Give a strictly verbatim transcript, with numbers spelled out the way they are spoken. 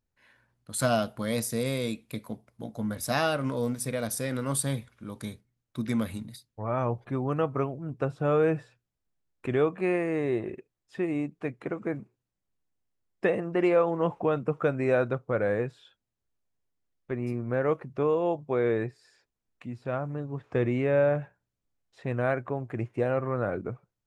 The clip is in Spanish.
O sea, puede ser que co- o conversar, ¿no? ¿Dónde sería la cena? No sé, lo que tú te imagines. Wow, qué buena pregunta, ¿sabes? Creo que sí, te creo que tendría unos cuantos candidatos para eso. Primero que todo, pues quizás me gustaría cenar con Cristiano Ronaldo.